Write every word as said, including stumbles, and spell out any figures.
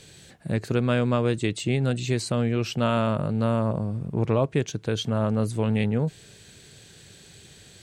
które mają małe dzieci, no dzisiaj są już na, na urlopie, czy też na, na zwolnieniu.